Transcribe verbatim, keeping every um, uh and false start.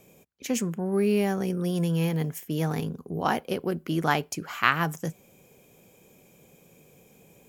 just really leaning in and feeling what it would be like to have the